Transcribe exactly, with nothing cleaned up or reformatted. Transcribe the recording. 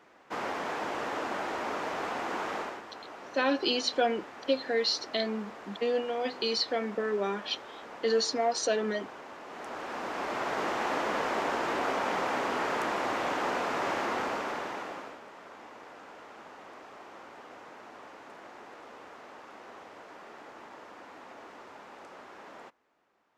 South-east from Ticehurst and due north-east from Burwash is a small settlement.